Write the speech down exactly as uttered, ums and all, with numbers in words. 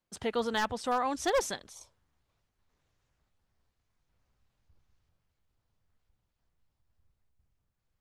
pickles and apples to our own citizens.